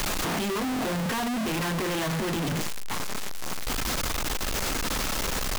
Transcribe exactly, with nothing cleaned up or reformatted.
con cada integrante de las teorías.